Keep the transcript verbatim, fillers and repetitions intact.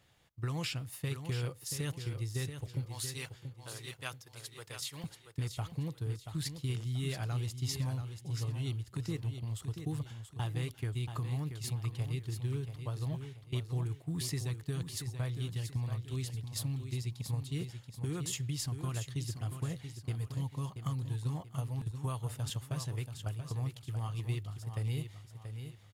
blanche fait blanche que, fait certes, il y a des aides pour compenser euh, les pertes d'exploitation, mais par contre, euh, tout ce qui est lié à l'investissement aujourd'hui est mis de côté. Donc, on se retrouve avec des commandes qui sont décalées de deux, trois ans. Et pour le coup, ces acteurs qui ne sont pas liés directement dans le tourisme, mais qui sont des équipementiers, eux, subissent encore la crise de plein fouet et mettront encore un ou deux ans avant de pouvoir refaire surface avec bah, les commandes qui vont arriver bah, cette année.